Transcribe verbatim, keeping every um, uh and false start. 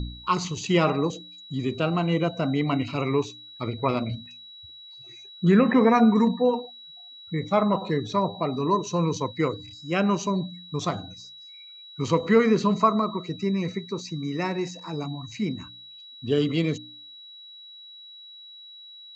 asociarlos y de tal manera también manejarlos adecuadamente. Y el otro gran grupo de fármacos que usamos para el dolor son los opioides, ya no son los A I N E S. Los opioides son fármacos que tienen efectos similares a la morfina, de ahí viene